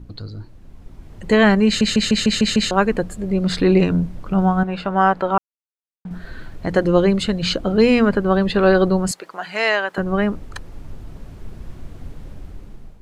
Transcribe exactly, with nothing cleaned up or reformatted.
הזה. תראה, אני איש רק את הצדדים השליליים. כלומר, אני שומעת רק את הדברים שנשארים, את הדברים שלא ירדו מספיק מהר, את הדברים...